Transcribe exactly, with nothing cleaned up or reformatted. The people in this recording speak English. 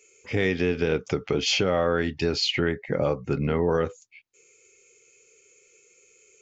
located at the Bashari district of the north.